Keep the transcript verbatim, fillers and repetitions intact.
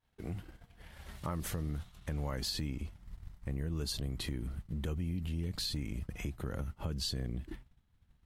I'm from N Y C, and you're listening to W G X C, Acra, Hudson,